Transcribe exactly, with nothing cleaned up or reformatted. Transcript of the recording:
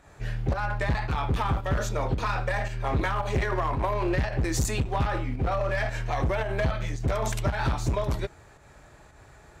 Pop that, I pop first, no pop back. I'm out here, I'm on that to see why you know that. I run up, his don't splat, I smoke good.